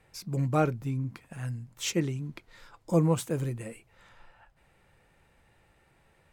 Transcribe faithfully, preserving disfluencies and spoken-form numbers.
bombarding and shelling almost every day.